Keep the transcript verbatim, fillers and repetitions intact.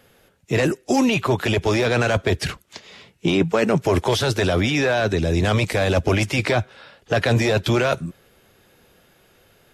Era el único que le podía ganar a Petro. Y bueno, por cosas de la vida, de la dinámica de la política, la candidatura